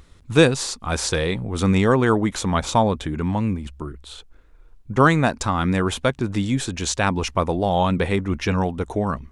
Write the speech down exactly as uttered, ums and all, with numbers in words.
This, I say, was in the earlier weeks of my solitude among these brutes. During that time they respected the usage established by the law and behaved with general decorum.